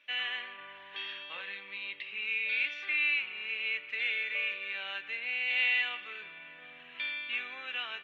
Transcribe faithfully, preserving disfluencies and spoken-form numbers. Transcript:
और मीठी सी तेरी यादें अब यूं रात